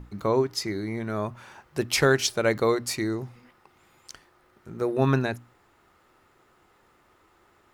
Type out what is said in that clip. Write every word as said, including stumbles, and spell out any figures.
go to, you know, the church that I go to, the woman that